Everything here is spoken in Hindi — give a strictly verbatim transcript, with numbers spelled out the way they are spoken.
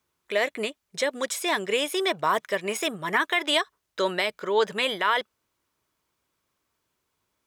क्लर्क ने जब मुझसे अंग्रेजी में बात करने से मना कर दिया तो मैं क्रोध में लाल